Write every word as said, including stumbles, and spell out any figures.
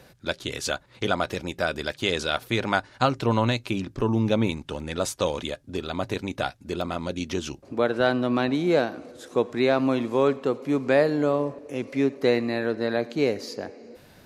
la Chiesa, e la maternità della Chiesa, afferma, altro non è che il prolungamento nella storia della maternità della mamma di Gesù. Guardando Maria scopriamo il volto più bello e più tenero della Chiesa.